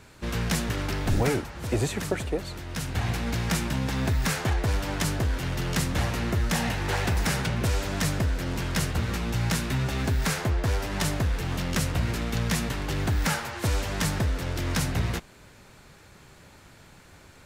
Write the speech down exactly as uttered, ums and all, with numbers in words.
Wait, is this your first kiss?